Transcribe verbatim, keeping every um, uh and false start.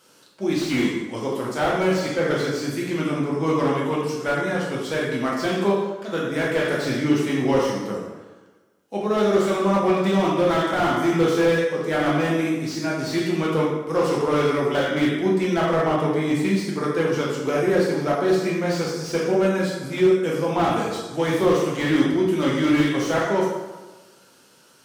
Πού ισχύει ο δόκτωρ Τσάρλερς υπέγραψε τη συνθήκη με τον Υπουργό Οικονομικών της Ουκρανίας, τον Σέργκι Μαρτσένκο, κατά τη διάρκεια ταξιδιού στην Ουάσιγκτον. Ο πρόεδρος των ΗΠΑ, Ντόναλντ Τραμπ, δήλωσε ότι αναμένει η συνάντησή του με τον Ρώσο πρόεδρο Βλαντιμίρ Πούτιν να πραγματοποιηθεί στην πρωτεύουσα της Ουγγαρίας, στη Βουδαπέστη, μέσα στις επόμενες δύο εβδομάδες. Βοηθός του κυρίου Πούτιν, ο Γιούρι Ουσάκοφ,